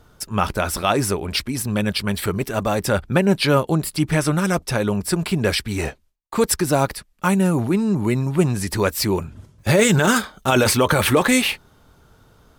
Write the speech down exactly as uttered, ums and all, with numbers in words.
macht das Reise- und Spisenmanagement für Mitarbeiter, Manager und die Personalabteilung zum Kinderspiel. Kurz gesagt, eine Win-Win-Win-Situation. Hey, na? Alles locker flockig?